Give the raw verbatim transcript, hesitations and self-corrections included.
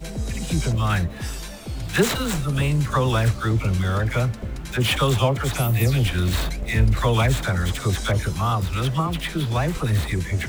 Keep in mind, this is the main pro-life group in America that shows ultrasound images in pro-life centers to expectant moms. And those moms choose life when they see a picture